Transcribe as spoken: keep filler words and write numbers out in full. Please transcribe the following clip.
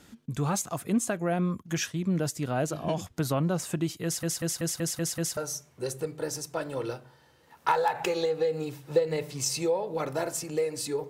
Du hast auf Instagram geschrieben, dass die Reise auch besonders für dich ist. ist, ist, ist, ist, ist, ist. De esta empresa española a la que le benefició guardar silencio